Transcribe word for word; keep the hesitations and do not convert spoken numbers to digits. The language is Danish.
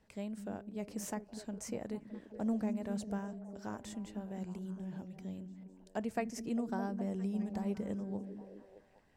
migræne før. Jeg kan sagtens håndtere det, og nogle gange er det også bare rart, synes jeg, at være alene, når jeg har migræne. Og det er faktisk endnu rarere at være alene med dig i det andet rum.